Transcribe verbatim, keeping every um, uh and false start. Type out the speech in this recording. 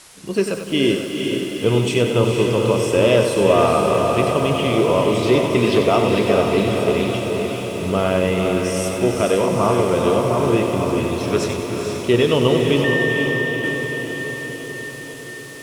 Não sei se é porque eu não tinha tanto, tanto acesso a, principalmente o jeito que eles jogavam, né, que era bem diferente. Mas, pô, cara, eu amava, velho, eu amava ver aqueles vídeos. Tipo assim, querendo ou não, fez um